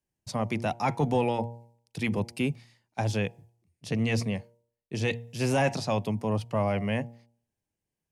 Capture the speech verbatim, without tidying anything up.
sa ma pýta, ako bolo tri bodky a že, že dnes nie. Že, že zajtra sa o tom porozprávajme.